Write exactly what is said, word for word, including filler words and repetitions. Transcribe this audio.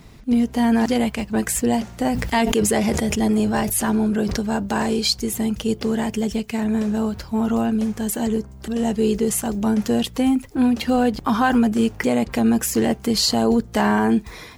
Miután a gyerekek megszülettek, elképzelhetetlenné vált számomra, hogy továbbá is tizenkét órát legyek elmenve otthonról, mint az előtt levő időszakban történt. Úgyhogy a harmadik gyerekem megszületése után